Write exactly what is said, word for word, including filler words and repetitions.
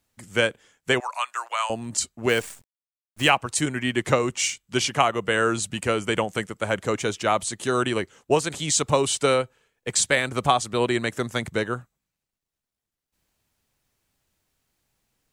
that they were underwhelmed with the opportunity to coach the Chicago Bears because they don't think that the head coach has job security? Like, wasn't he supposed to expand the possibility and make them think bigger?